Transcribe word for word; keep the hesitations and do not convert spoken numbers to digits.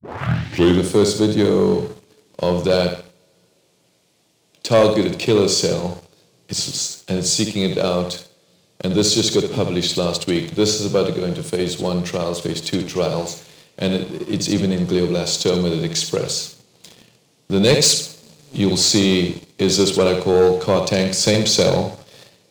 created the first video of that targeted killer cell, it's, and it's seeking it out. And this just got published last week. This is about to go into phase one trials, phase two trials, and it, it's even in glioblastoma that express. The next you'll see is this what I call CAR tank, same cell,